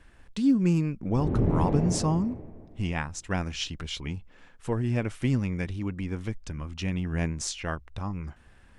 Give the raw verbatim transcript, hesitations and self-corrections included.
"Do you mean Welcome Robin's song?" he asked rather sheepishly, for he had a feeling that he would be the victim of Jenny Wren's sharp tongue.